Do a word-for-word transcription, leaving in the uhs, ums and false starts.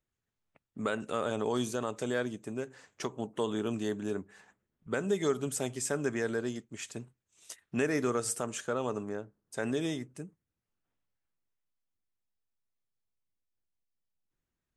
Ben a- yani o yüzden Antalya'ya her gittiğimde çok mutlu oluyorum diyebilirim. Ben de gördüm, sanki sen de bir yerlere gitmiştin. Nereydi orası, tam çıkaramadım ya. Sen nereye gittin?